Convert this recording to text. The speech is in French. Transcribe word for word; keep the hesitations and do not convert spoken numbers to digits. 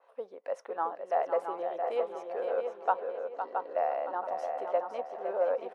Parce que la, la, la sévérité risque, euh, enfin, euh, l'intensité de l'apnée peut euh,